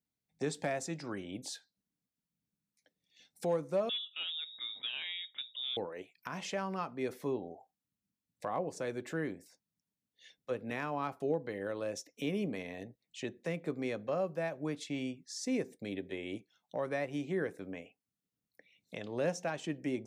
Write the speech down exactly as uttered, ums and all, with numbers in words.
This passage reads, "For though glory, I shall not be a fool, for I will say the truth. But now I forbear, lest any man should think of me above that which he seeth me to be, or that he heareth of me. And lest I should be